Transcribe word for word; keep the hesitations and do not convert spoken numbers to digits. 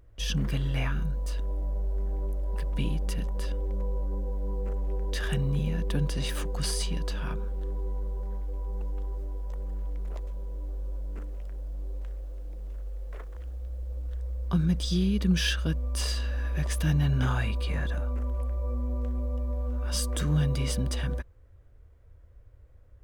schon gelernt, gebetet, trainiert und sich fokussiert haben. Und mit jedem Schritt wächst deine Neugierde, was du in diesem Tempel